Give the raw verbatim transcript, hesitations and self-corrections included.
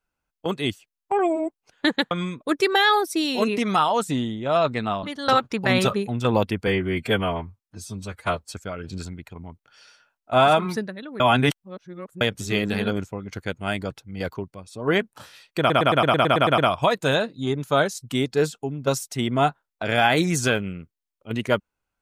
Und ich. Hallo. ähm, und die Mausi. Und die Mausi, ja, genau. Mit Lotti Baby. Unser, unser Lotti Baby, genau. Das ist unsere Katze für alle, die das im Mikro haben. Ähm, das ist in der Halloween. Ja, eigentlich. Ich habe das hier in der Halloween-Folge schon gehört. Mein Gott, mea culpa. Sorry. Genau, genau, genau, genau, genau, genau, genau. Heute jedenfalls geht es um das Thema Reisen. Und ich glaube,